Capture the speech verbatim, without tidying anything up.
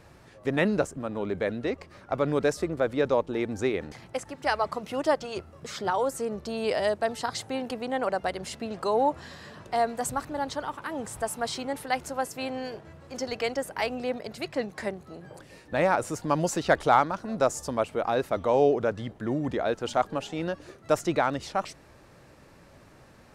Wir nennen das immer nur lebendig, aber nur deswegen, weil wir dort Leben sehen. Es gibt ja aber Computer, die schlau sind, die äh, beim Schachspielen gewinnen oder bei dem Spiel Go. Ähm, das macht mir dann schon auch Angst, dass Maschinen vielleicht sowas wie ein intelligentes Eigenleben entwickeln könnten. Naja, es ist, man muss sich ja klar machen, dass zum Beispiel AlphaGo oder Deep Blue, die alte Schachmaschine, dass die gar nicht Schach spielen.